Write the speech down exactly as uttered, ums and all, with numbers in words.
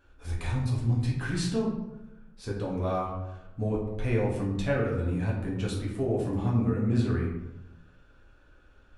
The Count of Monte Cristo? Said Danglars, more pale from terror than he had been just before from hunger and misery.